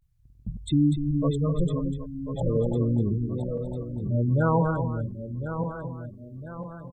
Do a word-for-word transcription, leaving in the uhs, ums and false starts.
And now, and now, and now,